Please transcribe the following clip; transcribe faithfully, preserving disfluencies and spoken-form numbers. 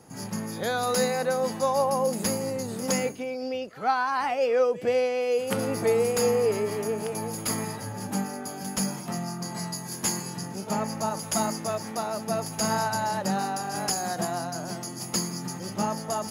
A little voice is making me cry, oh baby. Pa pa pa pa pa pa pa da da. Pa pa